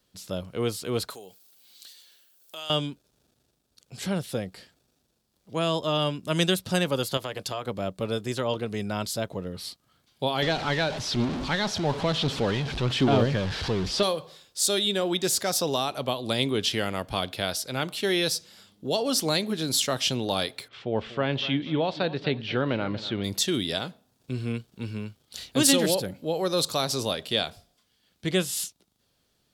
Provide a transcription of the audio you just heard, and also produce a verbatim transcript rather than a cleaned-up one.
though. It was it was cool. Um, I'm trying to think. Well, um, I mean, there's plenty of other stuff I can talk about, but uh, these are all going to be non sequiturs. Well, I got I got some I got some more questions for you. Don't you worry. Okay, please. So so you know, we discuss a lot about language here on our podcast, and I'm curious, what was language instruction like for French? You you also had to take German, I'm assuming, too, yeah? Mm-hmm. Mm-hmm. It was so interesting. What, what were those classes like? Yeah. Because